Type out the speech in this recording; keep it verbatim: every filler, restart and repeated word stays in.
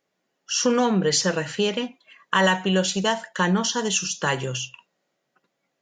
Su nombre se refiere a la pilosidad canosa de sus tallos.